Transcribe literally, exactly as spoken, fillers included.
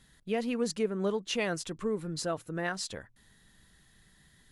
Yet he was given little chance to prove himself the master.